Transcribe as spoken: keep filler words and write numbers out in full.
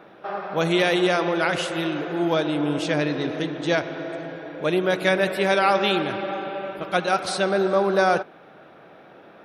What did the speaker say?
وهي أيام العشر الأول من شهر ذي الحجة، ولمكانتها العظيمة فقد أقسم المولى